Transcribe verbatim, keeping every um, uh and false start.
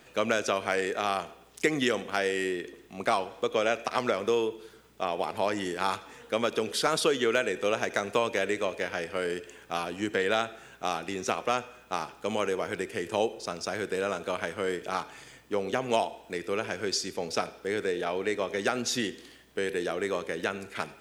咁咧就係啊經驗係唔夠，不過咧膽量都啊還可以嚇。咁啊仲生需要咧嚟到咧係更多嘅呢個嘅係去啊預備啦、啊練習啦啊。咁我哋為佢哋祈禱，神使佢哋咧能夠係去啊用音樂嚟到咧係去侍奉神，俾佢哋有呢個嘅恩賜，俾佢哋有呢個嘅殷勤。